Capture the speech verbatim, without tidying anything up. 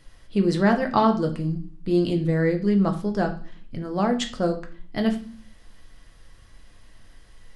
He was rather odd-looking, being invariably muffled up in a large cloak and a